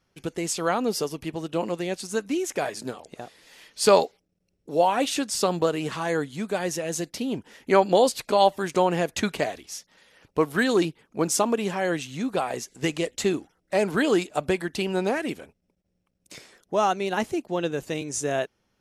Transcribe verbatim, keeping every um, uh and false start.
but they surround themselves with people that don't know the answers that these guys know. Yeah. So why should somebody hire you guys as a team? You know, most golfers don't have two caddies. But really, when somebody hires you guys, they get two. And really, a bigger team than that even. Well, I mean, I think one of the things that